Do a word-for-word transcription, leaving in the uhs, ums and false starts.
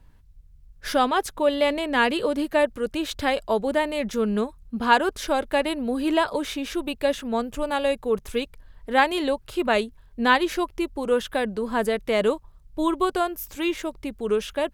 সমাজকল্যাণে নারী অধিকার প্রতিষ্ঠায় অবদানের জন্য ভারত সরকারের মহিলা ও শিশু বিকাশ মন্ত্রণালয় কর্তৃক রানী লক্ষ্মীবাঈ নারী শক্তি পুরস্কার দুহাজার তেরো, পূর্বতন স্ত্রী শক্তি পুরস্কার